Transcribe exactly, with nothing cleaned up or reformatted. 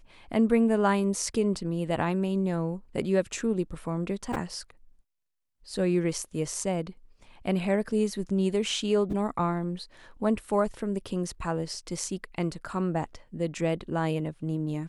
and bring the lion's skin to me, that I may know that you have truly performed your task." So Eurystheus said, and Heracles, with neither shield nor arms, went forth from the king's palace to seek and to combat the dread lion of Nemea.